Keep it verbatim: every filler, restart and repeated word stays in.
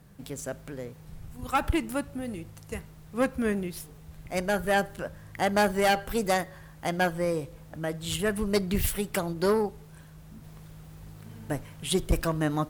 qui s'appelait. Vous vous rappelez de votre menu? Tiens, votre menu. Elle m'avait, app- elle m'avait appris, d'un, elle m'avait, elle m'a dit, je vais vous mettre du fricando. Ben, j'étais quand même en